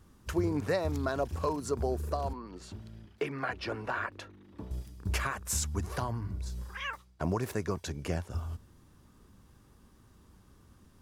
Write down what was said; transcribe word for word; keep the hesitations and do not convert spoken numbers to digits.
between them and opposable thumbs. Imagine that. Cats with thumbs. And what if they got together?